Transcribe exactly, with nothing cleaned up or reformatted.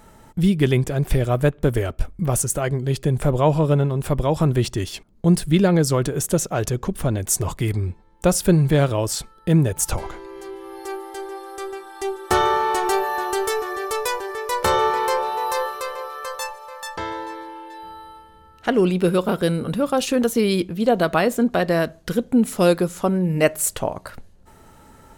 Wie gelingt ein fairer Wettbewerb? Was ist eigentlich den Verbraucherinnen und Verbrauchern wichtig? Und wie lange sollte es das alte Kupfernetz noch geben? Das finden wir heraus im Netztalk. Hallo liebe Hörerinnen und Hörer, schön, dass Sie wieder dabei sind bei der dritten Folge von Netztalk.